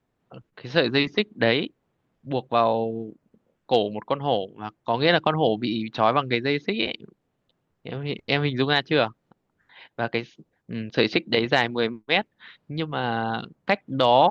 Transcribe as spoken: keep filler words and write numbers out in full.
Cái sợi dây xích đấy buộc vào cổ một con hổ, mà có nghĩa là con hổ bị trói bằng cái dây xích ấy. Em hi- em hình dung ra chưa? Và cái s- ừ, sợi xích đấy dài mười mét, nhưng mà cách đó